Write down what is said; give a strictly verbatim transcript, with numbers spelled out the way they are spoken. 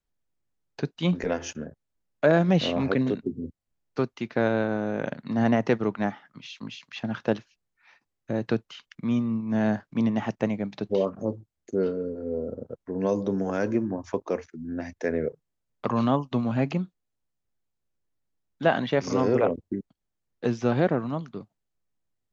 توتي. جناح شمال. آه ماشي، اه حط ممكن. توتي. توتي ك هنعتبره جناح، مش مش مش هنختلف. آه توتي. مين آه مين الناحية التانية جنب توتي؟ وهحط آه، رونالدو مهاجم، وهفكر في الناحية التانية بقى. رونالدو مهاجم؟ لا، انا شايف رونالدو لا. الظاهرة في الظاهرة رونالدو.